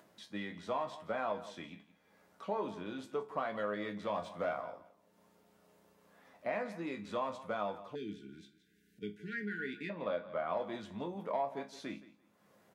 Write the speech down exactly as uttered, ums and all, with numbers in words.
The exhaust valve seat closes the primary exhaust valve. As the exhaust valve closes, the primary inlet valve is moved off its seat.